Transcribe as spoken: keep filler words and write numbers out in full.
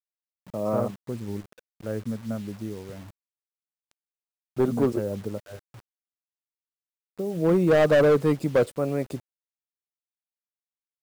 हाँ सब कुछ भूल लाइफ में इतना बिजी हो गए हैं। बिल्कुल याद दिलाया। तो वही याद आ रहे थे कि बचपन में कि